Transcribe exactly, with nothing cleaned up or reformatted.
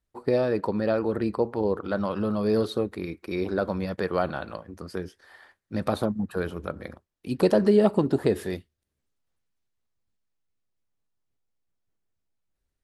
búsqueda de comer algo rico por la no- lo novedoso que, que es la comida peruana, ¿no? Entonces, me pasa mucho eso también. ¿Y qué tal te llevas con tu jefe?